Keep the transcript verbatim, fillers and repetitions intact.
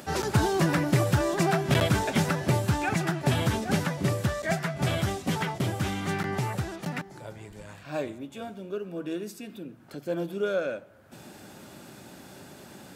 Hai, mici antun gar modelistin tun. Tatana dura